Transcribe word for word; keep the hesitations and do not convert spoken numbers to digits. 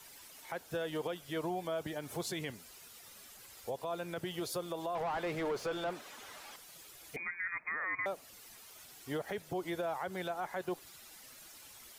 حتى يغيروا ما بأنفسهم. وقال النبي صلى الله عليه وسلم يحب إذا عمل أحدكم